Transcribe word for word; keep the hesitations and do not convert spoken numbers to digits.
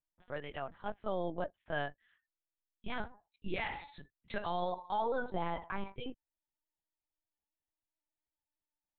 or they don't hustle? What's the, yeah. Yes, to all, all of that, I think